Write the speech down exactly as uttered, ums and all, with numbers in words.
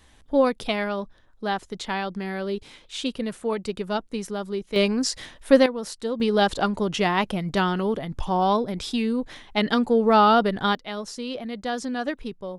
"Poor Carol," laughed the child merrily. "She can afford to give up these lovely things, for there will still be left Uncle Jack and Donald and Paul and Hugh and Uncle Rob and Aunt Elsie and a dozen other people."